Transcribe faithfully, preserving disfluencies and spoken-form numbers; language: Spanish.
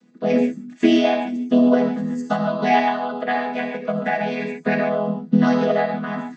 pues sí, así estuvo. Entonces cuando vea la otra ya te contaré, espero no llorar más.